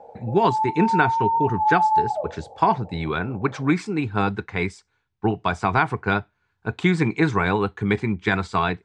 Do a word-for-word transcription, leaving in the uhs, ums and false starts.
It was the International Court of Justice, which is part of the U N, which recently heard the case brought by South Africa, accusing Israel of committing genocide